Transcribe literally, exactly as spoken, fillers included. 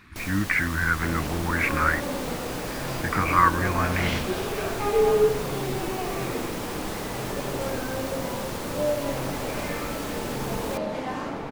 You two having a boys' night, because I really need